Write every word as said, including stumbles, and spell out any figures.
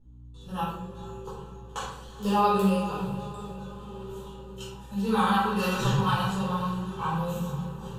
Sarap. Grabe nito. Kasi mga ako dito sa kumain sa mga amoy.